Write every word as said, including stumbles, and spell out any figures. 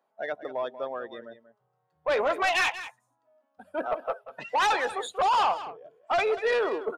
I got the log, don't worry, gamer. Wait, where's my axe? Wow, you're so strong! How do you do?